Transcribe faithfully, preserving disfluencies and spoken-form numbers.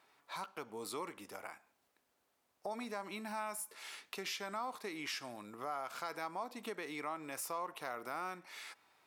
حق بزرگی دارن. امیدم این هست که شناخت ایشون و خدماتی که به ایران نثار کردن